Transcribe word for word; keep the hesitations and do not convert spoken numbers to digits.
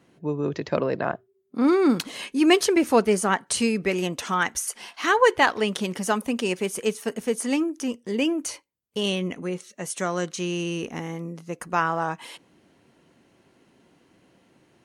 woo-woo to totally not. Mm. You mentioned before there's like two billion types. How would that link in? Because I'm thinking if it's, it's if it's linked linked in with astrology and the Kabbalah,